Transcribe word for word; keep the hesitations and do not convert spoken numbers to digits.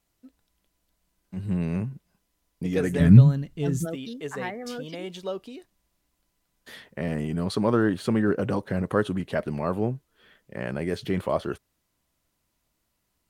Mm-hmm. Yet again, their villain is the is a teenage Loki. And you know, some other some of your adult counterparts would be Captain Marvel, and I guess Jane Foster.